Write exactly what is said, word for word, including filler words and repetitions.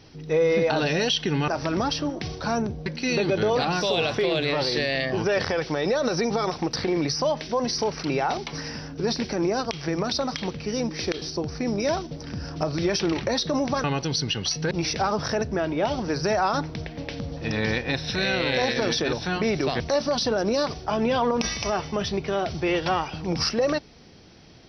על האש, כאילו מה? אבל משהו כאן בגדול שורפים דברים. זה חלק מהעניין, אז אם כבר אנחנו מתחילים לשרוף, בואו נשרוף נייר. אז יש לי כאן נייר, ומה שאנחנו מכירים כששורפים נייר, אז יש לנו אש כמובן. מה אתם עושים שם? סטייק? נשאר חלק מהנייר, וזה ה... אפר... אפר שלו, בדיוק. אפר של הנייר, הנייר לא נשרף, מה שנקרא בעירה מושלמת.